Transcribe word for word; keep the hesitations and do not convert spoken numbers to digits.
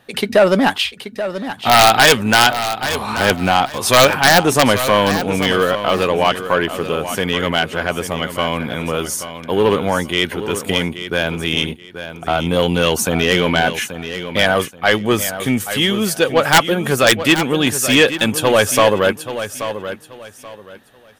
Kicked out of the match. Kicked out of the match. Uh, I have not. Uh, I have not. I have not. So I, I had this on my phone when we were. I was at a watch party for the San Diego match. I had this on my phone and was a little bit more engaged with this game than the uh, nil-nil San Diego match. And I was. I was confused at what happened because I didn't really see it until I saw the red. Until I saw the red.